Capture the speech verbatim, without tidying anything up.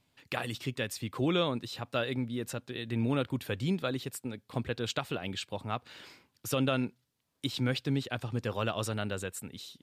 geil, ich krieg da jetzt viel Kohle und ich habe da irgendwie jetzt hat den Monat gut verdient, weil ich jetzt eine komplette Staffel eingesprochen habe, sondern ich möchte mich einfach mit der Rolle auseinandersetzen. Ich